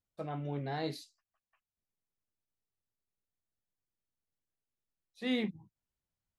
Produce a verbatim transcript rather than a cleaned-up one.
Suena muy nice. Sí,